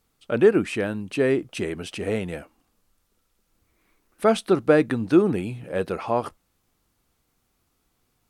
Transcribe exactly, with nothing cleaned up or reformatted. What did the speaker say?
an irushen J. James Jehania. Fester beggen duni eder har